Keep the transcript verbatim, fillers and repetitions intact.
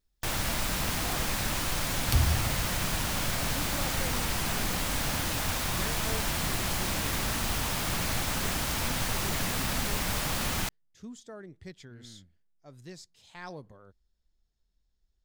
Two starting pitchers mm. of this caliber